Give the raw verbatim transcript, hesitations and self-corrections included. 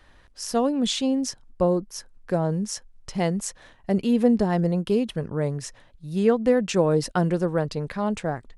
Sewing machines, boats, guns, tents, and even diamond engagement rings yield their joys under the renting contract.